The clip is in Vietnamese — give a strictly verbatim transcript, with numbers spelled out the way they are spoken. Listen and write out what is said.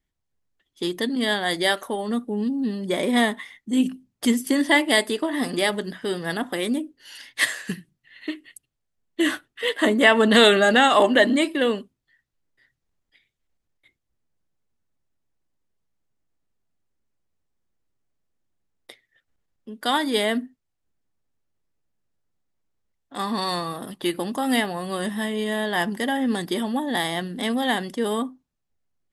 Chị tính ra là da khô nó cũng vậy ha. Thì chính, chính xác ra chỉ có thằng da bình thường là nó khỏe nhất. Thằng da bình thường là nó ổn định nhất luôn. Có gì em? Ờ, chị cũng có nghe mọi người hay ờ, làm cái đó nhưng mà chị không có làm. Em có làm chưa?